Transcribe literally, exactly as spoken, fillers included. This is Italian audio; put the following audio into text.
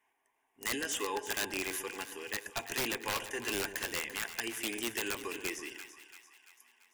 Nella sua opera di riformatore aprì le porte dell'Accademia ai figli della borghesia.